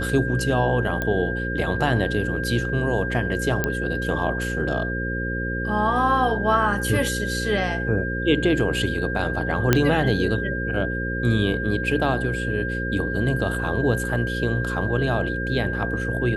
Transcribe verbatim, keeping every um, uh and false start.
黑胡椒，然后凉拌的这种鸡胸肉蘸着酱，我觉得挺好吃的。哦，哇，确实是哎。对，这这种是一个办法。然后另外的一个就是你你知道，就是有的那个韩国餐厅、韩国料理店，它不是会有